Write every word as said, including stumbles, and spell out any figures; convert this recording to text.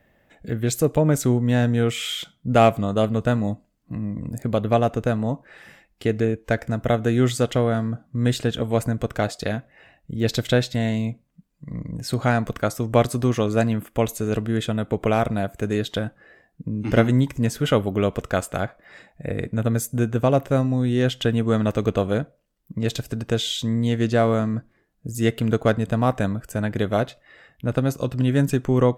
Wiesz co, pomysł miałem już dawno, dawno temu, chyba dwa lata temu, kiedy tak naprawdę już zacząłem myśleć o własnym podcaście. Jeszcze wcześniej słuchałem podcastów bardzo dużo, zanim w Polsce zrobiły się one popularne, wtedy jeszcze mhm. prawie nikt nie słyszał w ogóle o podcastach. Natomiast d- dwa lata temu jeszcze nie byłem na to gotowy. Jeszcze wtedy też nie wiedziałem, z jakim dokładnie tematem chcę nagrywać. Natomiast od mniej więcej pół roku